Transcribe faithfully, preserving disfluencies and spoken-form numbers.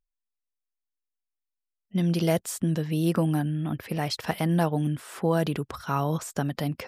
Nimm die letzten Bewegungen und vielleicht Veränderungen vor, die du brauchst, damit dein